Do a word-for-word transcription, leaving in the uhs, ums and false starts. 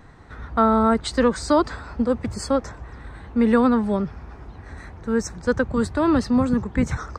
четырёхсот до пятисот миллионов вон. То есть за такую стоимость можно купить